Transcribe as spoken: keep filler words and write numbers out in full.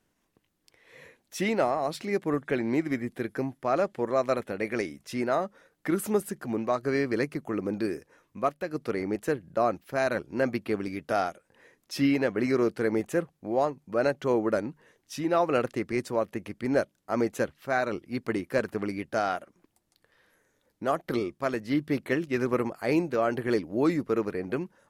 சீனா ஆஸ்திரேலிய பொருட்களின் மீது விதித்திருக்கும் பல பொருளாதார தடைகளை சீனா கிறிஸ்துமஸுக்கு முன்பாகவே விலக்கிக் கொள்ளும் என்று வர்த்தகத்துறை அமைச்சர் டான் ஃபேரல் நம்பிக்கை வெளியிட்டார். சீன வெளியுறவுத்துறை அமைச்சர் வாங் வெனட்டோவுடன் சீனாவில் நடத்திய பேச்சுவார்த்தைக்கு பின்னர் அமைச்சர் ஃபேரல் இப்படி கருத்து வெளியிட்டார். நாட்டில் பல ஜிபிக்கள் எதிர்வரும் ஐந்து ஆண்டுகளில் ஓய்வு பெறுவர் என்றும்